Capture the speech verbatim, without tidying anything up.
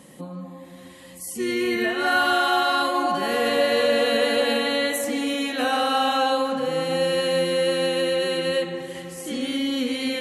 Si laude, si laude, si